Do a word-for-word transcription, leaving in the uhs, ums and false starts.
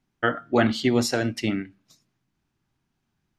when he was seventeen.